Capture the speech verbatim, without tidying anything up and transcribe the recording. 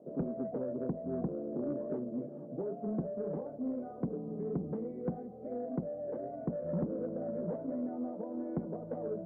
Только прозрачные выходи. Больше не сливать не надо, впереди опять. Мы добивать меня на волне бокалы.